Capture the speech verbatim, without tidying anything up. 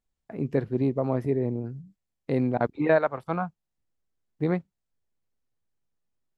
interferir, vamos a decir, en, en la vida de la persona. Dime.